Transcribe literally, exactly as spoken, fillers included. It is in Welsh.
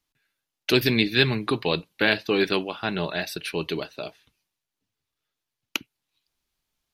Doeddwn i ddim yn gwybod beth oedd yn wahanol ers y tro diwethaf.